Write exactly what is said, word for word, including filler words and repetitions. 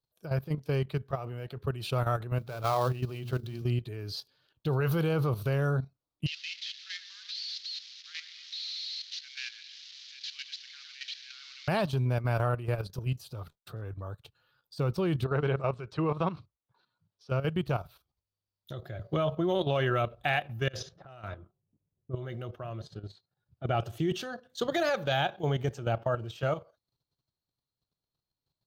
I think they could probably make a pretty strong argument that our Elite or Delete is derivative of their Elite frameworks, right? And then it's really just the combination. I would imagine that Matt Hardy has Delete stuff trademarked, so it's really a derivative of the two of them. So it'd be tough. Okay. Well, we won't lawyer up at this time. We'll make no promises about the future. So we're going to have that when we get to that part of the show.